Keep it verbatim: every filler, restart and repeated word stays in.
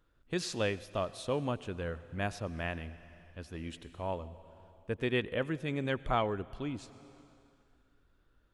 His slaves thought so much of their Massa Manning, as they used to call him, that they did everything in their power to please him.